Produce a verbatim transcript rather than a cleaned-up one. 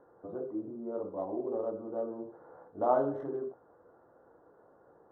يربعون رجلا لا يشرك